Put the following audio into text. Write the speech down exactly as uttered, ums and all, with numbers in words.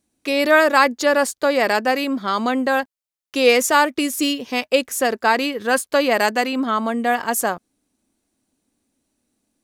केरळ राज्य रस्तो येरादारी म्हामंडळ केएसआरटीसी हें एक सरकारी रस्तो येरादारी म्हामंडळ आसा.